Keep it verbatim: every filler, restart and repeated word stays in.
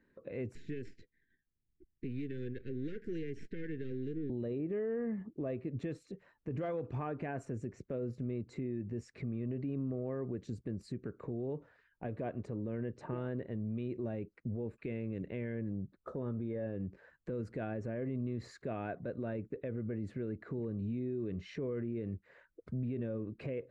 It's just, you know, and luckily I started a little later. Like, just the Drywall podcast has exposed me to this community more, which has been super cool. I've gotten to learn a ton and meet like Wolfgang and Aaron and Columbia and those guys. I already knew Scott, but like everybody's really cool, and you and Shorty and, you know, Kay,